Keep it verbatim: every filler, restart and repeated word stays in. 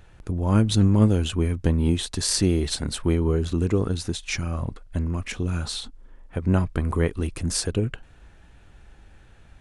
The wives and mothers we have been used to see since we were as little as this child, and much less, have not been greatly considered?